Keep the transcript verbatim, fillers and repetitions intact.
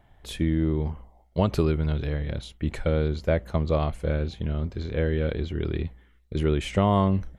to want to live in those areas, because that comes off as, you know, this area is really is really strong.